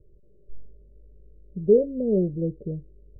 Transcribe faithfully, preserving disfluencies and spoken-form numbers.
дым на облаке.